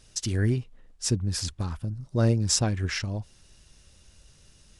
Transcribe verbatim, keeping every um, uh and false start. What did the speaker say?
"Dearie," said Missus Boffin, laying aside her shawl.